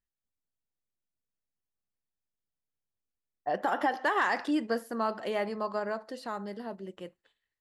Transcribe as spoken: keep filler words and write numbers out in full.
اكلتها اكيد، بس ما ج- يعني ما جربتش اعملها قبل كده.